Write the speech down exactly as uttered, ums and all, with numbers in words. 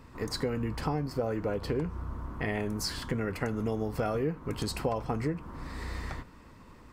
it's going to times value by two, and it's going to return the normal value, which is twelve hundred.